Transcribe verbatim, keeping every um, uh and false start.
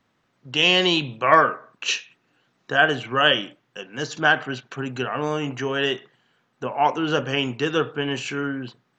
Danny Burch. That is right. And this match was pretty good. I really enjoyed it. The Authors of Pain did their finishers.